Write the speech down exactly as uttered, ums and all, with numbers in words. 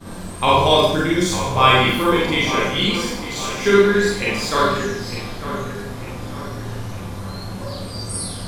Alcohols produced by the fermentation of yeast, sugars, and starches.